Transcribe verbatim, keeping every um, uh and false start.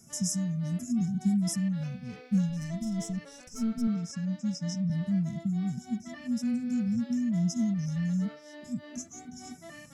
其实我们看两天的新闻有有聊到说，看病的时候它其实能够每天，所以看病现在在那边往下来呢，嗯，大概